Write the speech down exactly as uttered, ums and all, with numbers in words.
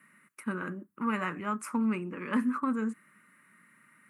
可能未来比较聪明的人，或者是